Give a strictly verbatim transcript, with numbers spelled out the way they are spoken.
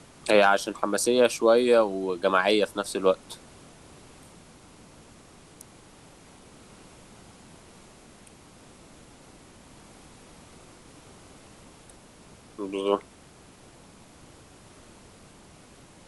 هي عشان حماسية شوية وجماعية في نفس الوقت. بالظبط.